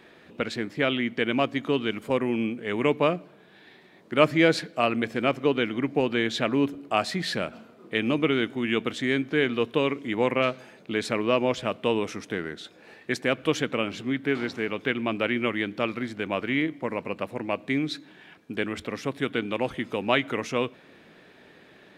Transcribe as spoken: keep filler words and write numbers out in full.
presencial y telemático del Fórum Europa, gracias al mecenazgo del Grupo de Salud ASISA, en nombre de cuyo presidente, el doctor Iborra, les saludamos a todos ustedes. Este acto se transmite desde el Hotel Mandarín Oriental Ritz de Madrid por la plataforma Teams de nuestro socio tecnológico Microsoft.